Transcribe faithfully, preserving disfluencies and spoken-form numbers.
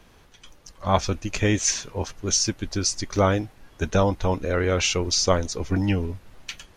After decades of precipitous decline, the downtown area shows signs of renewal.